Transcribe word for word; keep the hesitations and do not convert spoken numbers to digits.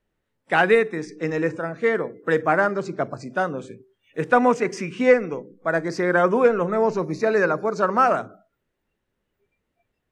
cadetes en el extranjero, preparándose y capacitándose. Estamos exigiendo para que se gradúen los nuevos oficiales de la Fuerza Armada.